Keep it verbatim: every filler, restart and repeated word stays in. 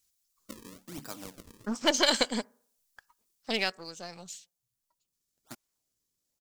いい考え方。ありがとうございます。